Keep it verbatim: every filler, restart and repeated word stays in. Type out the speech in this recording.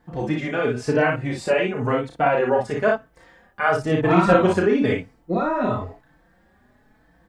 Well, did you know that Saddam Hussein wrote bad erotica, as did Benito wow. Mussolini? Wow.